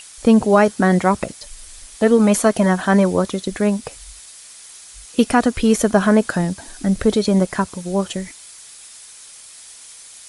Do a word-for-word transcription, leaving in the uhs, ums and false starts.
Think white man drop it. Little Missa can have honey water to drink. He cut a piece of the honeycomb and put it in the cup of water.